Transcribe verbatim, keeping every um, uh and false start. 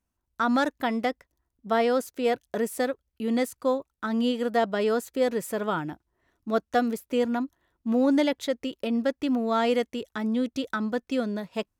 Amarkantak biosphere reserve UNESCO അംഗീകൃത biosphere reserve ആണ്, മൊത്തം വിസ്തീർണ്ണം മൂന്ന് ലക്ഷത്തിഎൺപത്തിമൂവായിരത്തിഅഞ്ഞൂറ്റിഅമ്പത്തിയൊന്ന് ഹെക്.